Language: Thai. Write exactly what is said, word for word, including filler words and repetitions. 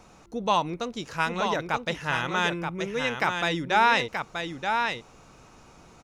กูบอกมึงต้องกี่ครั้งแล้วอย่ากลับไปหามันมึงก็ยังกลับไปอยู่ได้กลับไปอยู่ได้